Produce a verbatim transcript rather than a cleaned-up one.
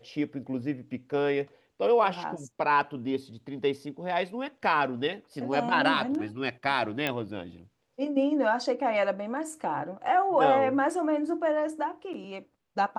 tipo, inclusive picanha. Então eu acho que um Churrasco. prato desse de trinta e cinco reais não é caro, né? Se não é Não, não é barato, mas não. não é caro, né, Rosângela? Menino, eu achei que aí era bem mais caro. É, o, é Não. mais ou menos o preço daqui, da